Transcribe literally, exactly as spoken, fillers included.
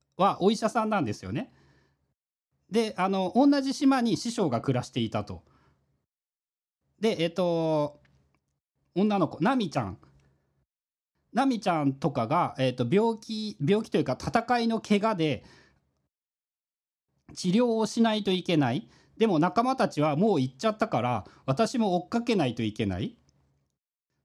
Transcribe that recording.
はお医者さんなんですよね。であの同じ島に師匠が暮らしていたと。でえっと女の子ナミちゃんナミちゃんとかが、えっと、病気病気というか戦いの怪我で治療をしないといけない。でも仲間たちはもう行っちゃったから私も追っかけないといけない。